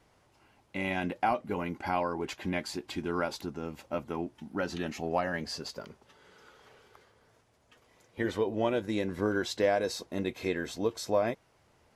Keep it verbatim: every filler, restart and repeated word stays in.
and outgoing power, which connects it to the rest of the of the residential wiring system. Here's what one of the inverter status indicators looks like.